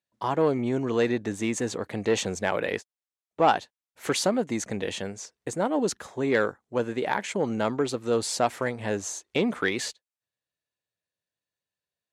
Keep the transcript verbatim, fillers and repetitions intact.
autoimmune-related diseases or conditions nowadays. But for some of these conditions, it's not always clear whether the actual numbers of those suffering has increased